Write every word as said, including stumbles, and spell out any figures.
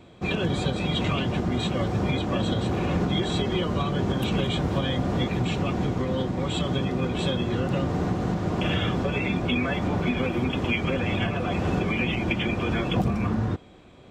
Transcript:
Kennedy says he's trying to restart the peace process. Do you see the Obama administration playing a constructive role, more so than you would have said a year ago? Well, in my book, Israel, the Institute to Prepare and Analyze the relationship between President Obama